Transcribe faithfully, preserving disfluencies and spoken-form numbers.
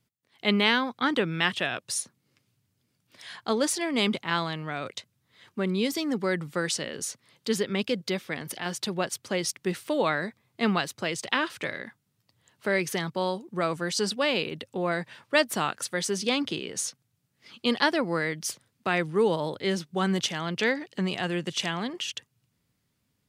And now, on to matchups. A listener named Alan wrote, when using the word versus, does it make a difference as to what's placed before and what's placed after? For example, Roe versus Wade, or Red Sox versus Yankees. In other words, by rule, is one the challenger and the other the challenged?